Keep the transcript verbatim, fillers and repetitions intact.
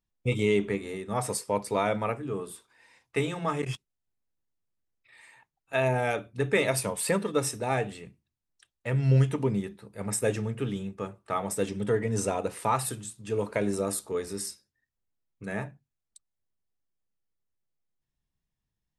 Peguei, peguei. Nossa, as fotos lá é maravilhoso. Tem uma região. Depende, assim, ó, o centro da cidade é muito bonito. É uma cidade muito limpa, tá? Uma cidade muito organizada, fácil de, de localizar as coisas, né?